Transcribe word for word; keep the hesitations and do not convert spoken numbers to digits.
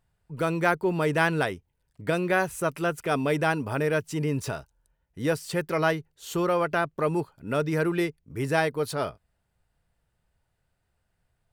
गङ्गाको मैदानलाई गङ्गा सतलजका मैदान भनेर चिनिन्छ, यस क्षेत्रलाई सोह्रवटा प्रमुख नदीहरूले भिजाएको छ।